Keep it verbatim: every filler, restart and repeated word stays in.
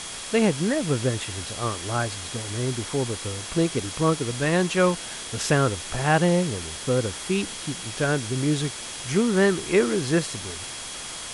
They had never ventured into Aunt Liza's domain before, but the plinkety-plunk of the banjo, the sound of padding, and the thud of feet keeping time to the music drew them irresistibly.